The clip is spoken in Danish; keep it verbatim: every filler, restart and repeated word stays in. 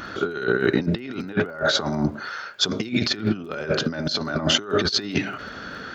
øh, en del netværk, som, som ikke tilbyder, at man som annoncør kan se